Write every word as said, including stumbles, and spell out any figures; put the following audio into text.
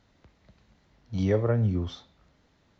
евроньюс